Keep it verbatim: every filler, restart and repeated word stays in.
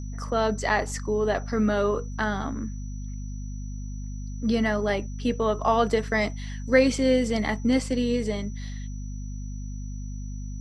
clubs at school that promote, um, you know, like people of all different races and ethnicities and